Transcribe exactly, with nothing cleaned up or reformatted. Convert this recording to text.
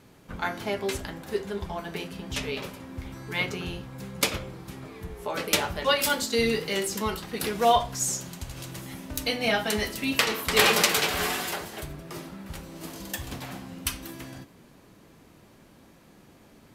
our pebbles and put them on a baking tray, ready for the oven. What you want to do is you want to put your rocks in the oven at three fifty.